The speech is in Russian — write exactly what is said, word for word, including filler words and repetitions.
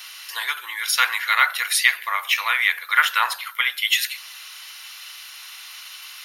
признает универсальный характер всех прав человека, гражданских, политических,